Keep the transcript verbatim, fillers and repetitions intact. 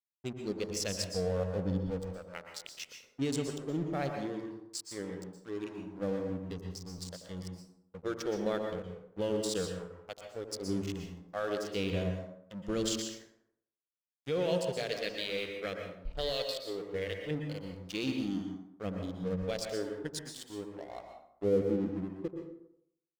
I think you'll get a sense for over the course of our conversation. He has over twenty-five years of experience creating and growing businesses such as the virtual market, loan server, touchpoint solution, artist data, and Brill Street. Joe also got his M B A from Kellogg School of Management and J D from the Northwestern Pritzker School of Law, where he